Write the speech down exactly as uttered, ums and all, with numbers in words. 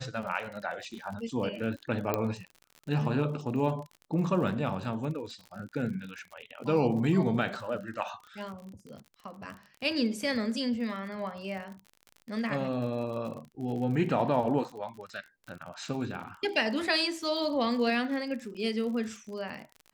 写代码，又能打游戏，还能做一些乱七八糟的东西。而且好像好多工科软件，好像 Windows 好像更那个什么一点，但是我没用过 Mac， 我也不知道。这样子，好吧？哎，你现在能进去吗？那网页能打开？呃，我我没找到骆驼王国在在哪，我搜一下啊。在百度上一搜骆驼王国，然后它那个主页就会出来。